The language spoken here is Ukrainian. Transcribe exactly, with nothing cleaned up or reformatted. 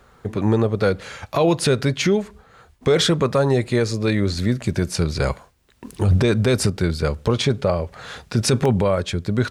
Мене питають, а оце ти чув? Перше питання, яке я задаю, звідки ти це взяв? Де, де це ти взяв? Прочитав? Ти це побачив? Тобі